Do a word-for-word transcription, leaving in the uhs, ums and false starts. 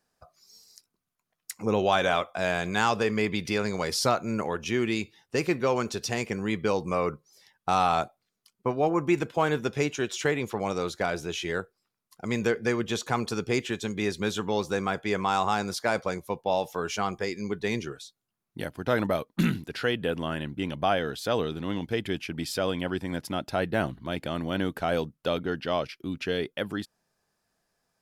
little wideout, and now they may be dealing away Sutton or Judy. They could go into tank and rebuild mode. Uh, but what would be the point of the Patriots trading for one of those guys this year? I mean, they would just come to the Patriots and be as miserable as they might be a mile high in the sky playing football for Sean Payton with dangerous. Yeah, if we're talking about the trade deadline and being a buyer or seller, the New England Patriots should be selling everything that's not tied down. Mike Onwenu, Kyle Duggar, Josh Uche, every